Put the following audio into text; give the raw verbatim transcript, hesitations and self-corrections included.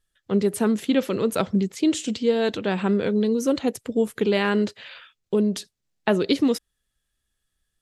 Und jetzt haben viele von uns auch Medizin studiert oder haben irgendeinen Gesundheitsberuf gelernt. Und also ich muss